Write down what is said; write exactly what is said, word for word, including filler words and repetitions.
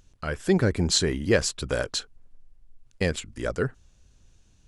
"I think I can say yes to that," answered the other.